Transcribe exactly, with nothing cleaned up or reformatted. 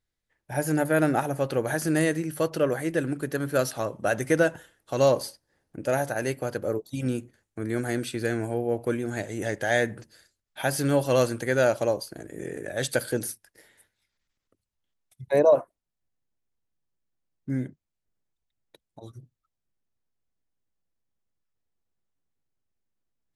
بحس انها فعلا احلى فتره، وبحس ان هي دي الفتره الوحيده اللي ممكن تعمل فيها اصحاب. بعد كده خلاص انت راحت عليك، وهتبقى روتيني، واليوم هيمشي زي ما هو، وكل يوم هي... هيتعاد. حاسس ان هو خلاص انت كده خلاص يعني عيشتك خلصت. ايه رايك؟ مم.